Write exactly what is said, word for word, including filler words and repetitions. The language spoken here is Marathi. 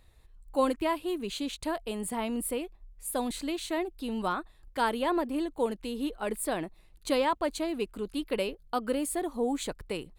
कोणत्याही विशिष्ट एंझाइमचे संश्लेषण किंवा कार्यामधील कोणतीही अडचण चयापचय विकृतीकडे अग्रेसर होऊ शकते.